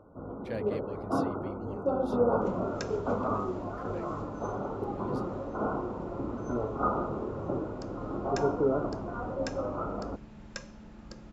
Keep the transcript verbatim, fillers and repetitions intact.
Chad Gable, you can see being one of those, you know, critic. Amazing. Yeah.